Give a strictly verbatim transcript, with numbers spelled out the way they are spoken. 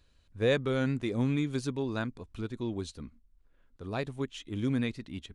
There burned the only visible lamp of political wisdom, the light of which illuminated Egypt.